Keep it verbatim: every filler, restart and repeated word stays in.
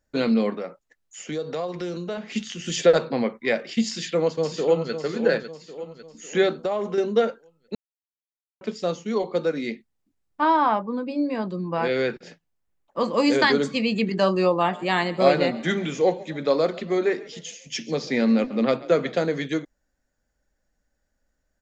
Önemli orada. Suya daldığında hiç su sıçratmamak. Ya hiç sıçraması olmuyor tabii de. Suya daldığında atırsan suyu o kadar iyi. Aa, bunu bilmiyordum bak. Evet. O, o Evet yüzden öyle çivi gibi dalıyorlar. Yani böyle. aynen dümdüz ok gibi dalar ki böyle hiç su çıkmasın yanlardan. Hatta bir tane video